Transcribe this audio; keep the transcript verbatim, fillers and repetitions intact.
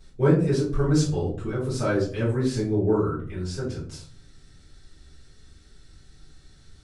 When is it permissible to emphasize every single word in a sentence?